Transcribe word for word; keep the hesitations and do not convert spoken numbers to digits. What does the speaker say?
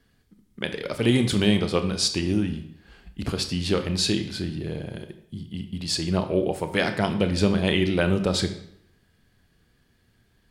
Men det er i hvert fald ikke en turnering, der sådan er steget i, i prestige og anseelse i, i, i de senere år, og for hver gang der ligesom er et eller andet, der skal